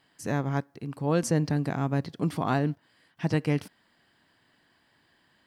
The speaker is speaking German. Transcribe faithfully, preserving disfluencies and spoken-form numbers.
Er hat in Callcentern gearbeitet und vor allem hat er Geld